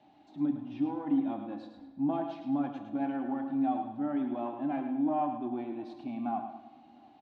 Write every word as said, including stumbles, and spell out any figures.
majority of this. Much, much better, working out very well, and I love the way this came out.